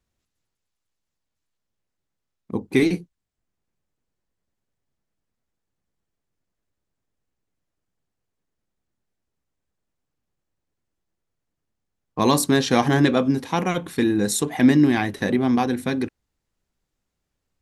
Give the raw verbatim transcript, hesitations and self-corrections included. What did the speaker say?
اوكي. خلاص ماشي، احنا هنبقى بنتحرك في الصبح منه يعني تقريبا بعد الفجر.